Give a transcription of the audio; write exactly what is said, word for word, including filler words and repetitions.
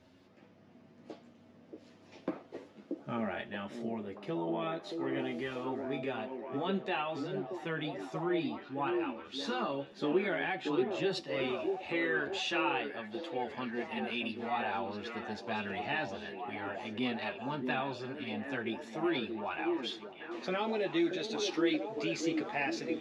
All right, now for the kilowatts, we're gonna go, we got one thousand thirty-three watt hours. So, so we are actually just a hair shy of the twelve eighty watt hours that this battery has in it. We are again at one thousand thirty-three watt hours. So now I'm gonna do just a straight D C capacity